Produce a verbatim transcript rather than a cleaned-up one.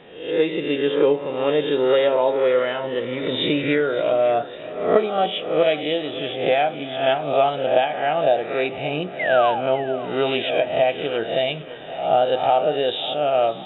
Basically just go from one edge of the layout all the way around, and you can see here, uh, pretty much what I did is just dab these mountains on in the background out of gray paint, uh, no really spectacular thing. Uh, the top of this uh,